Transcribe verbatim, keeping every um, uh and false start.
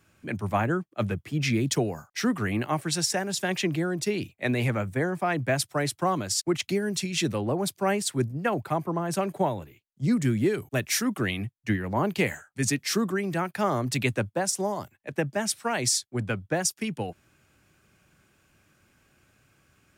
and provider of the P G A Tour. TruGreen offers a satisfaction guarantee, and they have a verified best price promise, which guarantees you the lowest price with no compromise on quality. You do you. Let TruGreen do your lawn care. Visit True Green dot com to get the best lawn at the best price with the best people.